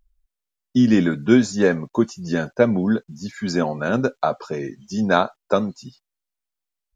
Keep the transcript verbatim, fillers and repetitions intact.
Il est le deuxième quotidien tamoul diffusé en Inde après Dina Thanthi.